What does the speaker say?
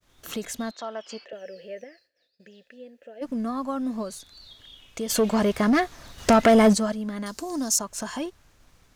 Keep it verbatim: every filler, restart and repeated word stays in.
नेटफ्लिक्समा चलचित्रहरू हेर्दा भिपिएन प्रयोग नगर्नुहोस्। त्यसो गरेकामा तपाईलाई जरिमाना पो हुन सक्छ है।